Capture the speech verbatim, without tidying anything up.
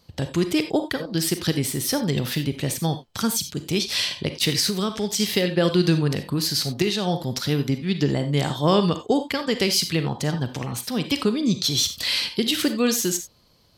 papauté, aucun de ses prédécesseurs n'ayant fait le déplacement en principauté. L'actuel souverain pontife et Alberto de Monaco se sont déjà rencontrés au début de l'année à Rome. Aucun détail supplémentaire n'a pour l'instant été communiqué. Et du football ce